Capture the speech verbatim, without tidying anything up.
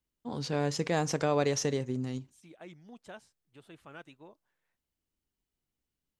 ¿no? O sea, sé que han sacado varias series Disney. Sí, hay muchas, yo soy fanático,